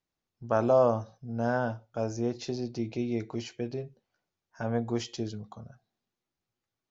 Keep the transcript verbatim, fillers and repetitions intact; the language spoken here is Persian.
بلا، نه قضیه چیز دیگه یه. گوش بدین، همه گوش تیز میکنن.